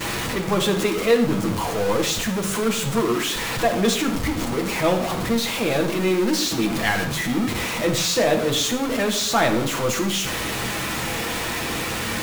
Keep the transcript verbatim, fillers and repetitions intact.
It was at the end of the chorus to the first verse that Mister Pickwick held up his hand in a listening attitude and said as soon as silence was restored,